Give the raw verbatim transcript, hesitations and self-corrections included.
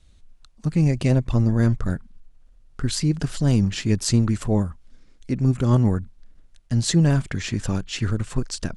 Looking again upon the rampart, perceived the flame she had seen before. It moved onward, and soon after she thought she heard a footstep.